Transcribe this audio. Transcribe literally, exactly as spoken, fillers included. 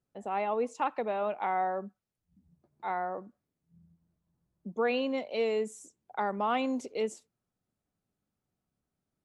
as I always talk about, our, our brain is, our mind is